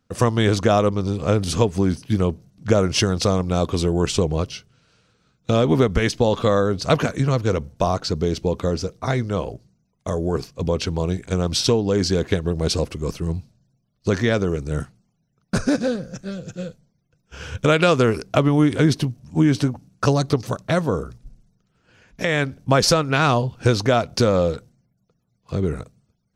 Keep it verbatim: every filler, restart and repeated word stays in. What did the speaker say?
from me has got them, and I just hopefully, you know, got insurance on them now because they're worth so much. Uh, we've got baseball cards. I've got, you know, I've got a box of baseball cards that I know are worth a bunch of money, and I'm so lazy I can't bring myself to go through them. It's like, yeah, they're in there. And I know they're, I mean, we I used to we used to collect them forever. And my son now has got, uh, I better not,